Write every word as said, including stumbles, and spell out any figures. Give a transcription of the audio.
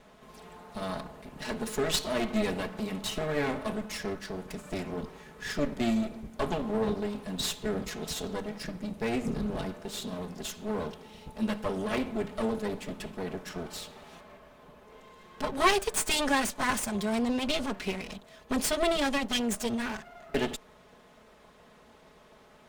uh, had the first idea that the interior of a church or a cathedral should be otherworldly and spiritual, so that it should be bathed in light that's not of this world, and that the light would elevate you to greater truths. But why did stained glass blossom during the medieval period, when so many other things did not? It